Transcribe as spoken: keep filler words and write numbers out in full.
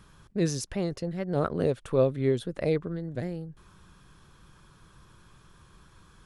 Missus Panton had not lived twelve years with Abram in vain.